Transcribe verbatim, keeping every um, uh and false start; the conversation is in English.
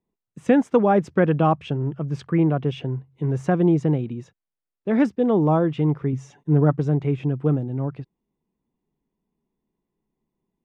Since the widespread adoption of the screened audition in the seventies and eighties, there has been a large increase in the representation of women in orchestras.